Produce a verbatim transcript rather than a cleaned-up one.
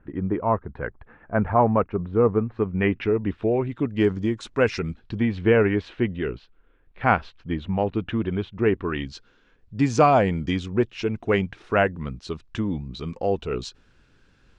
in the architect, and how much observance of nature before he could give the expression to these various figures, cast these multitudinous draperies, design these rich and quaint fragments of tombs and altars.